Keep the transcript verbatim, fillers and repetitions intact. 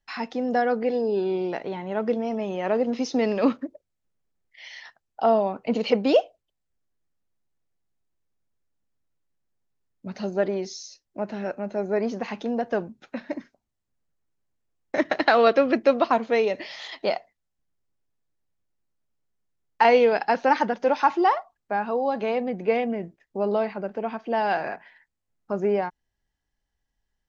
حكيم ده راجل، يعني راجل مية مية، راجل مفيش منه. اه، انت بتحبيه؟ ما تهزريش، ما, ته... ما تهزريش، ده حكيم ده طب. هو طب الطب حرفيا. يا- ايوه، اصل انا حضرت له حفله، فهو جامد جامد والله، حضرت له حفله. فظيع.